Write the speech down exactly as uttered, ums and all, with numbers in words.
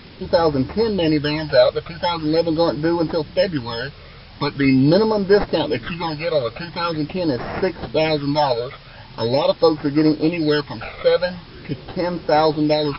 two thousand ten minivans out. The two thousand elevens aren't due until February, but the minimum discount that you're going to get on the two thousand ten is six thousand dollars. A lot of folks are getting anywhere from seven to ten thousand dollars